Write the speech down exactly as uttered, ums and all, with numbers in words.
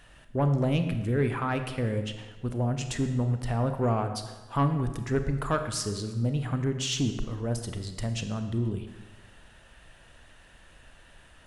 One lank and very high carriage, with longitudinal metallic rods, hung with the dripping carcasses of many hundred sheep, arrested his attention unduly.